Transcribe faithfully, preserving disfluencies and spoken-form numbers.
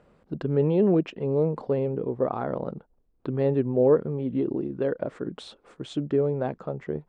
The dominion which England claimed over Ireland demanded more immediately their efforts for subduing that country.